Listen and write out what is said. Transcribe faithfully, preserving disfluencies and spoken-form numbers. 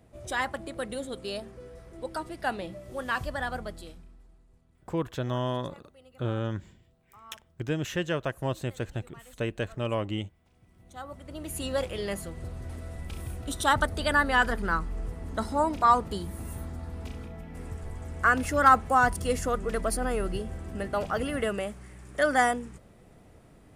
चाय पत्ती प्रोड्यूस होती है वो काफ़ी कम है, वो ना के barabar बची है. Kurczę, no... Y, gdybym siedział tak mocniej w, techn- w tej technologii... चाहे वो कितनी भी सीवियर इलनेस हो, इस चाय पत्ती का नाम याद रखना, द होंग पाओ टी. आई एम श्योर आपको आज की शॉर्ट वीडियो पसंद आई होगी. मिलता हूँ अगली वीडियो में. Till then